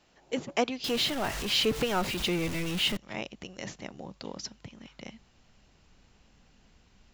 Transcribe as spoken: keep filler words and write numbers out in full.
It's education what? It's shaping our future generation, right? I think that's their motto or something like that.